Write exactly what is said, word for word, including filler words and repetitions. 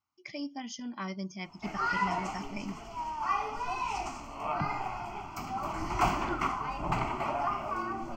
creu fersiwn a oedd yn tebyg i bapur newydd ar-lein.